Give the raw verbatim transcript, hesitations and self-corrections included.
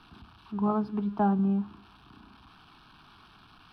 голос британии